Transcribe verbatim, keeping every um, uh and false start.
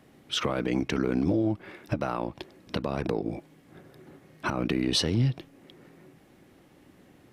subscribing to learn more about the Bible. How do you say it?